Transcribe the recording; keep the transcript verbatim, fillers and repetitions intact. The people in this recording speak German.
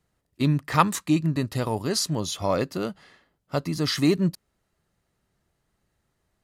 Im Kampf gegen den Terrorismus heute hat dieser Schweden